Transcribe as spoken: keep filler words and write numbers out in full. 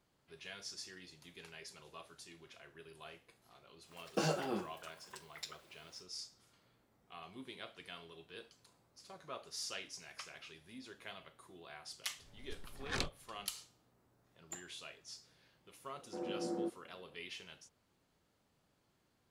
The Genesis series, you do get a nice mental buff or two, which I really like. Uh, that was one of the drawbacks I didn't like about the Genesis. Uh, moving up the gun a little bit, let's talk about the sights next, actually. These are kind of a cool aspect. You get flare up front and rear sights. The front is adjustable for elevation. It's